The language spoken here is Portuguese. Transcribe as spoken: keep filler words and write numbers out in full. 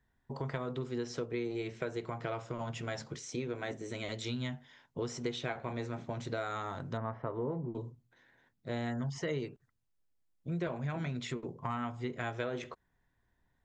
com aquela dúvida sobre fazer com aquela fonte mais cursiva, mais desenhadinha, ou se deixar com a mesma fonte da, da nossa logo, é, não sei. Então, realmente, o- a, ve- a vela de